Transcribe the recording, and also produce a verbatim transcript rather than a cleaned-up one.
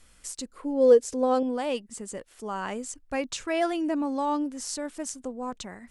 to cool its long legs as it flies by trailing them along the surface of the water.